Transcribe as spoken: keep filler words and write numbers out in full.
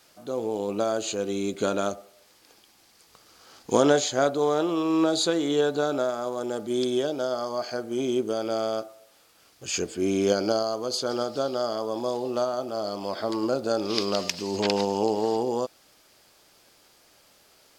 وحده لا شريك له ونشهد أن سيدنا ونبينا وحبيبنا وشفيعنا وسندنا ومولانا محمدا عبده